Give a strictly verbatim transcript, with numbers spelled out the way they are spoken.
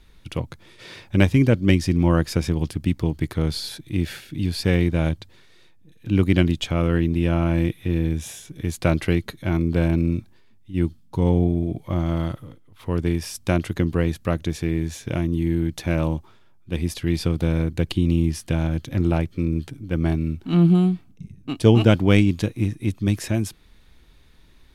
to talk. And I think that makes it more accessible to people, because if you say that looking at each other in the eye is is tantric, and then you go uh, for these tantric embrace practices and you tell the histories of the dakinis that enlightened the men, mm-hmm. told mm-hmm. that way, it, it, it makes sense.